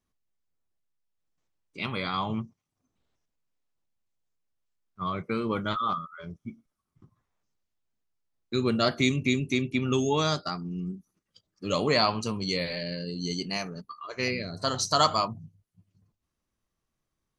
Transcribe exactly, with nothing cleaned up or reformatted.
Chán mày không? Rồi cứ bên đó, cứ bên đó kiếm kiếm kiếm kiếm lúa tầm đủ đủ đi không, xong rồi về về Việt Nam lại mở cái uh, startup không?